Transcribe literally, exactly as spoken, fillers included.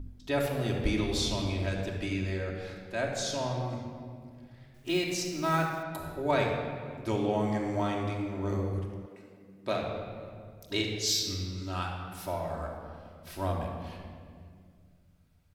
Definitely a Beatles song, You Had to Be There. That song, it's not quite The Long and Winding Road, but it's not far from it.